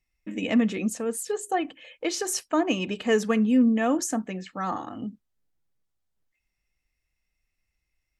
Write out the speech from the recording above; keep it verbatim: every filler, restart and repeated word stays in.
the imaging. So it's just like, it's just funny because when you know something's wrong,